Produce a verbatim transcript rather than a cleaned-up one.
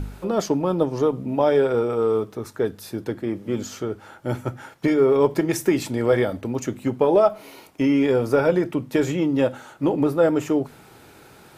Наш у мене вже має, так сказати, такий більш оптимістичний варіант, тому що кюпола і взагалі тут тяжіння, ну ми знаємо, що